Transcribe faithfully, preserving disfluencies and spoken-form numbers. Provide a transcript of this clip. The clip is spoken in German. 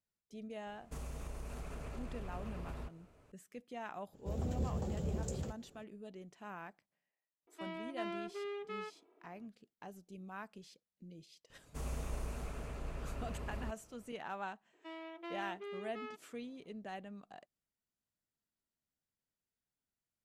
die mir gute Laune machen. Es gibt ja auch Ohrwürmer und ja, die habe ich manchmal über den Tag von Liedern, die ich, die ich eigentlich, also die mag ich nicht. Und dann hast du sie aber ja rent-free in deinem